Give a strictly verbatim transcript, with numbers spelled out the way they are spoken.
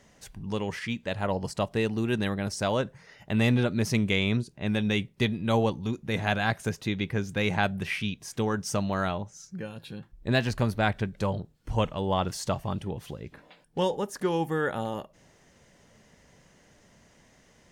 little sheet that had all the stuff they had looted and they were going to sell it, and they ended up missing games, and then they didn't know what loot they had access to because they had the sheet stored somewhere else. Gotcha. And that just comes back to don't put a lot of stuff onto a flake. Well, let's go over uh